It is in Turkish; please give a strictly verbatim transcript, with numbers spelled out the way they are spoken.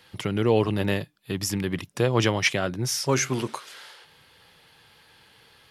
Antrenörü Orhun Ene bizimle birlikte. Hocam hoş geldiniz. Hoş bulduk.